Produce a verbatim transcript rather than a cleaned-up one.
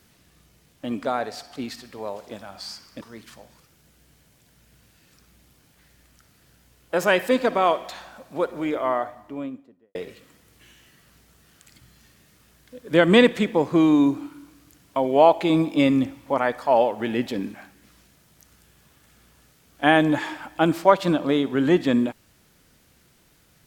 And God is pleased to dwell in us and grateful. As I think about what we are doing today, there are many people who are walking in what I call religion. And unfortunately, religion